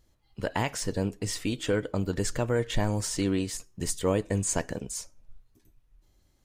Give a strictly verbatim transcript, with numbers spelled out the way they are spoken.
The accident is featured on the Discovery Channel series "Destroyed in Seconds".